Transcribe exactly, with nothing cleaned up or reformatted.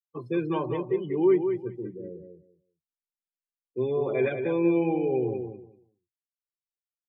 mil novecentos e noventa e oito, pra você ter ideia. Com, ela é com